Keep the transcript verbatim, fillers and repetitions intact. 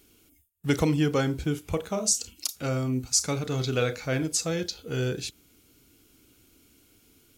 Willkommen hier beim P I F Podcast. Ähm, Pascal hatte heute leider keine Zeit. Äh, ich